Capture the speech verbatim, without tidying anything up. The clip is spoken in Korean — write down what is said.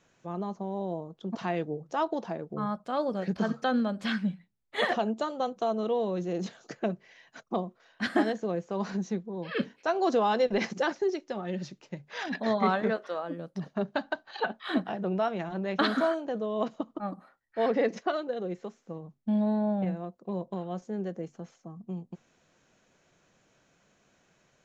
많아서 좀 달고, 짜고 달고. 아, 짜고 단, 그래도 단짠단짠이네. 단짠단짠으로 이제 약간 어, 다닐 수가 있어가지고 짠 거 좋아하니 내가 짠 음식 좀 알려줄게. 어, 알려줘, 알려줘. 아니 농담이야. 근데 괜찮은데도 어, 어 괜찮은데도 있었어. 예, 어, 막, 어, 어 맛있는 데도 있었어. 응.